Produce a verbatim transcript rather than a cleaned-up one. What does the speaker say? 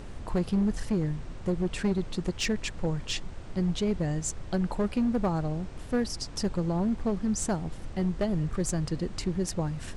Quaking with fear, they retreated to the church porch, and Jabez, uncorking the bottle, first took a long pull himself and then presented it to his wife.